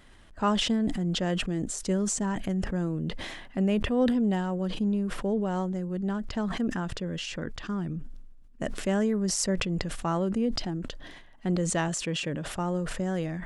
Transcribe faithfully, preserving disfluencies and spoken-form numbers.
Caution and judgment still sat enthroned, and they told him now what he knew full well they would not tell him after a short time, that failure was certain to follow the attempt, and disaster sure to follow failure.